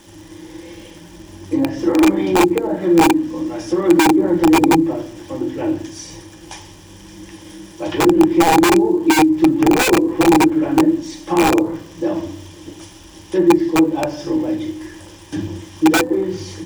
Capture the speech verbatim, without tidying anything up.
In astronomy, Keplerian, on astrology, Keplerian impact on the planets. But what we can do is to draw from the planets power down. That is called astromagic. That is